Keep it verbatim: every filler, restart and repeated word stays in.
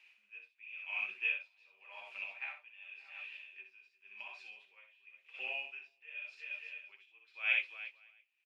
this being on the disc. So what often will happen is, is this, the muscles will actually pull this disc, which looks like